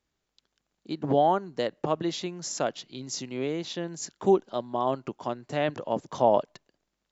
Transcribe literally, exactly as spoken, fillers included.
It warned that publishing such insinuations could amount to contempt of court